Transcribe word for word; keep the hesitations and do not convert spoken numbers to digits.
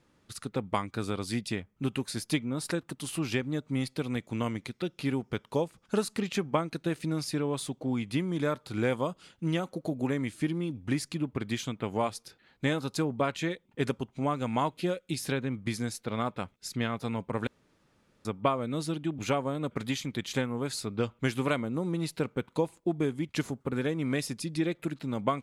банка за развитие. До тук се стигна, след като служебният министър на икономиката Кирил Петков разкри, че банката е финансирала с около един милиард лева няколко големи фирми, близки до предишната власт. Нейната цел обаче е да подпомага малкия и среден бизнес в страната. Смяната на управлението забавена заради обжалване на предишните членове в съда. Междувременно министър Петков обяви, че в определени месеци директорите на банка